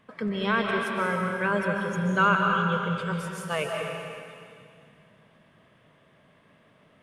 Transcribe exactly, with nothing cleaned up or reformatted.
Clicking the address bar in the browser does not mean you can trust the site.